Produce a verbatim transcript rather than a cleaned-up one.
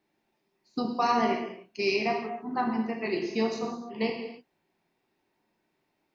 Su padre, que era profundamente religioso, le